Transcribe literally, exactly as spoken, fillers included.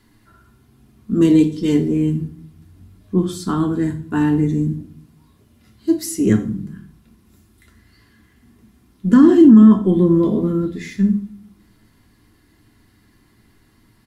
meleklerin, ruhsal rehberlerin hepsi yanında. Daima olumlu olanı düşün.